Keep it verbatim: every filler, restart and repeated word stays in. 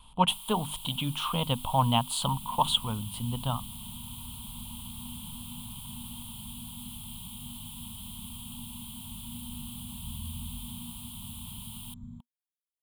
What filth did you tread upon at some crossroads in the dark?